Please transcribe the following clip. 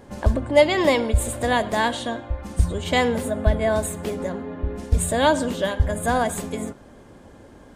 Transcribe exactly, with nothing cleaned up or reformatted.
Обыкновенная медсестра Даша случайно заболела СПИДом и сразу же оказалась из